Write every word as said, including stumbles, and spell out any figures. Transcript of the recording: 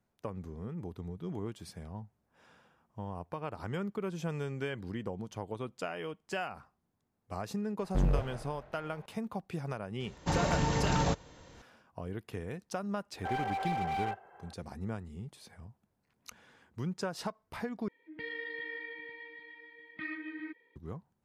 싶던 분 모두 모두 모여주세요. 어, 아빠가 라면 끓여주셨는데 물이 너무 적어서 짜요 짜. 맛있는 거 사준다면서 딸랑 캔커피 하나라니 짜다 짜. 어, 이렇게 짠맛 제대로 느낀 분들 문자 많이 많이 주세요. 문자 샵 팔구 고요.